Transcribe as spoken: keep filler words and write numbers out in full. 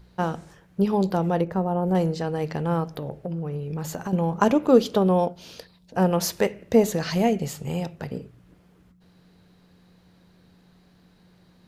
あ日本とあまり変わらないんじゃないかなと思います。あの、歩く人の、あのスペ、ペースが速いですね、やっぱり。